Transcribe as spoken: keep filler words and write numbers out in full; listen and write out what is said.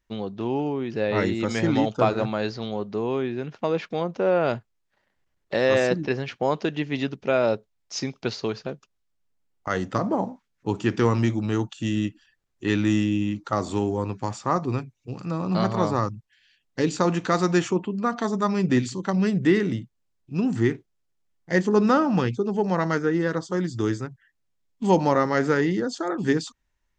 um ou dois, Aí aí meu irmão facilita, paga né? mais um ou dois, e no final das contas é Facilita. trezentos conto dividido pra cinco pessoas, sabe? Aí tá bom. Porque tem um amigo meu que ele casou ano passado, né? Um- Não, ano Aham. retrasado. Aí ele saiu de casa, deixou tudo na casa da mãe dele, só que a mãe dele não vê. Aí ele falou: Não, mãe, que eu não vou morar mais aí, era só eles dois, né? Não vou morar mais aí, a senhora vê.